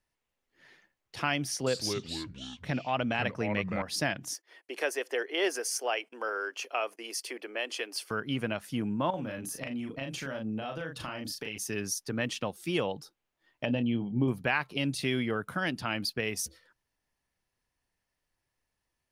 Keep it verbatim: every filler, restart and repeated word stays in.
time slips, slips can automatically can make automatic. more sense. Because if there is a slight merge of these two dimensions for even a few moments, and you enter another time space's dimensional field, and then you move back into your current time space,